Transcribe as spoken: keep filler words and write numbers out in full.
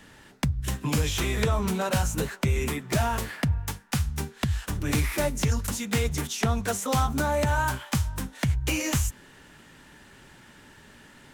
Мы живем на разных берегах. Приходил к тебе девчонка славная из